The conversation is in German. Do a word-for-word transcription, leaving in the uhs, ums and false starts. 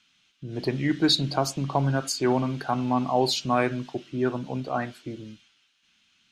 Mit den üblichen Tastenkombinationen kann man ausschneiden, kopieren und einfügen.